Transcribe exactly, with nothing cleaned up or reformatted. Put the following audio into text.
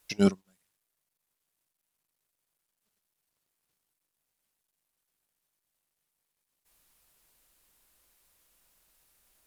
düşünüyorum ben.